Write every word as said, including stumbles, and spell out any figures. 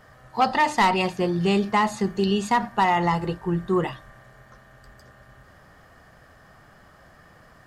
Otras áreas del delta se utilizan para la agricultura.